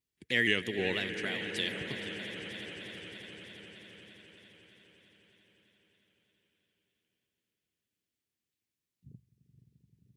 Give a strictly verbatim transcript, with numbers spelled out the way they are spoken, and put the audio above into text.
area of the world I haven't traveled to.